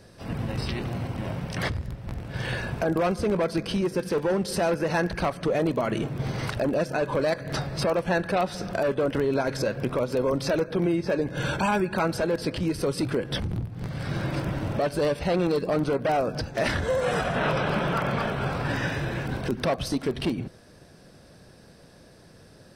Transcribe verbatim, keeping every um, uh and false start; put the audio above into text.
And one thing about the key is that they won't sell the handcuff to anybody. And as I collect sort of handcuffs, I don't really like that, because they won't sell it to me, selling, ah, we can't sell it, the key is so secret. But they have hanging it on their belt. The top secret key.